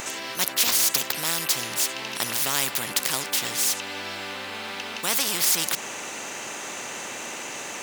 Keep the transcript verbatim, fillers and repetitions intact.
majestic mountains, and vibrant cultures. Whether you seek